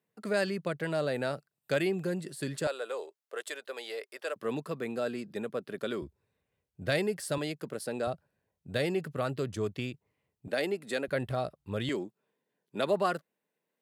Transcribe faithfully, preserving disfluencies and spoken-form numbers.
అర్క్ valley పట్టణాలైన Karimganj, సిల్చార్లలో ప్రచురితమయ్యే ఇతర ప్రముఖ బెంగాలీ దినపత్రికలు దైనిక్ సమయిక్ ప్రసంగ, దైనిక్ ప్రాంతోజ్యోతి, దైనిక్ జనకంఠ మరియు నబబార్త.